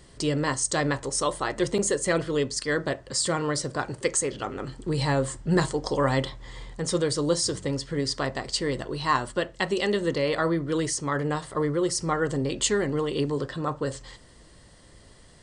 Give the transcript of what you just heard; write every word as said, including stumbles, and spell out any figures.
D M S, dimethyl sulfide. They're things that sound really obscure, but astronomers have gotten fixated on them. We have methyl chloride, and so there's a list of things produced by bacteria that we have. But at the end of the day, are we really smart enough? Are we really smarter than nature and really able to come up with